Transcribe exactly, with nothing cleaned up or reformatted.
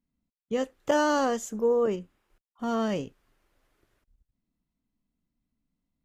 やったー、すごい。はい。